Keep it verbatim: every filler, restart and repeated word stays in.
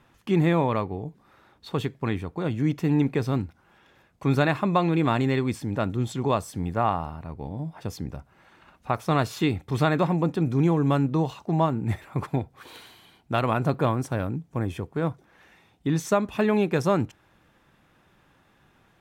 웃긴 해요 라고 소식 보내주셨고요. 유이태님께서는 군산에 한방눈이 많이 내리고 있습니다. 눈 쓸고 왔습니다 라고 하셨습니다. 박선아 씨, 부산에도 한 번쯤 눈이 올 만도 하구만 라고 나름 안타까운 사연 보내주셨고요. 일삼팔육님께서는